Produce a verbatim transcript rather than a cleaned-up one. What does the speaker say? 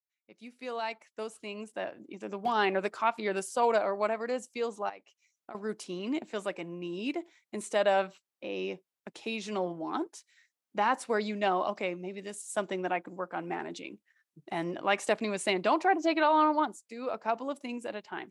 If you feel like those things, that either the wine or the coffee or the soda or whatever it is feels like a routine, it feels like a need instead of a occasional want, that's where you know, okay, maybe this is something that I could work on managing. And like Stephanie was saying, don't try to take it all on at once. Do a couple of things at a time.